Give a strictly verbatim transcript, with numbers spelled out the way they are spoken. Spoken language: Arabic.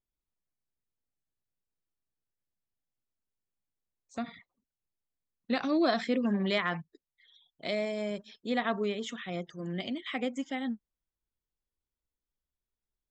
صح. لا، هو اخرهم لعب، آه يلعبوا ويعيشوا حياتهم، لان الحاجات دي فعلا